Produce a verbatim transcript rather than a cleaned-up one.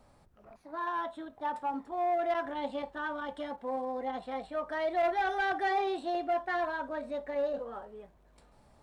Svačiute pampūrė, graži tavo kepurė, šešiukai liuvė lagai, žyba tavo guzikai.